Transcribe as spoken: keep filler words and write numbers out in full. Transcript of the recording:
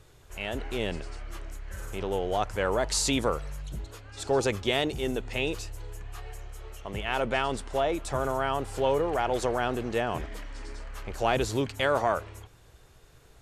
and in. Need a little luck there. Rex Seaver scores again in the paint. On the out-of-bounds play, turnaround floater, rattles around and down. And Calliota's Luke Earhart